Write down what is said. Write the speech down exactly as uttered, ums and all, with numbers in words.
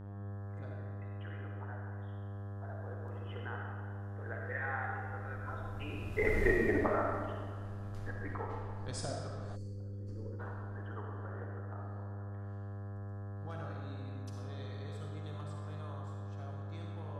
para poder posicionar los laterales, todo lo demás, y este tiene que pagar. ¿Me explico? Exacto. Bueno, y eh, eso tiene más o menos ya un tiempo.